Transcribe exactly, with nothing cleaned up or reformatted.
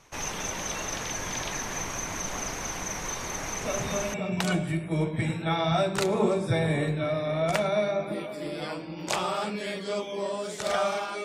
मुझको पिला दो ज़ैनब।